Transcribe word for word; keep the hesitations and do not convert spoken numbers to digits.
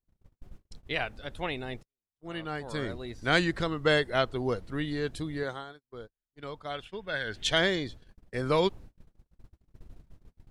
Yeah, uh, twenty nineteen. twenty nineteen. Uh, at least. Now you're coming back after what? Three year, two year Heinz, but you know college football has changed, and those